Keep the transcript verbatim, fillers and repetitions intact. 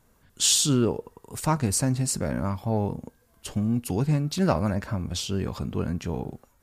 是发给三千四百人，然后从昨天今天早上来看，是有很多人就